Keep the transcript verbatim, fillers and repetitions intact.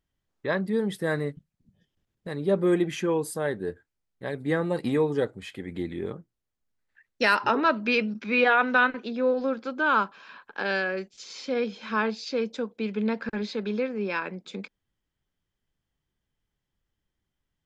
Yani diyorum işte yani yani ya böyle bir şey olsaydı. Yani bir yandan iyi olacakmış gibi geliyor. Ya ama bir, bir yandan iyi olurdu da e, şey her şey çok birbirine karışabilirdi yani. Çünkü